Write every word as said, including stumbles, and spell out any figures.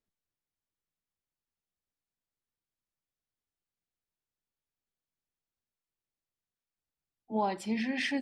我其实是